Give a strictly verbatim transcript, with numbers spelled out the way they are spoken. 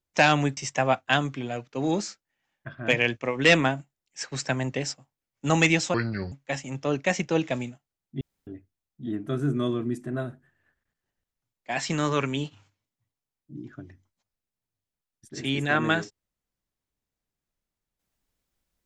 estaba muy, estaba amplio el autobús, ajá, pero el problema es justamente eso. No me dio sueño casi en todo, casi todo el camino. Híjole. Y entonces no dormiste nada. Casi no dormí. Híjole. Es que Sí, está nada medio. más